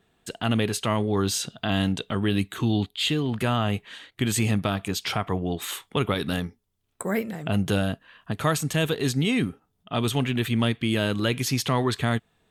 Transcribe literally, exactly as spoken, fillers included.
animated Star Wars, and a really cool, chill guy. Good to see him back as Trapper Wolf. What a great name. Great name. And uh, and Carson Teva is new. I was wondering if he might be a legacy Star Wars character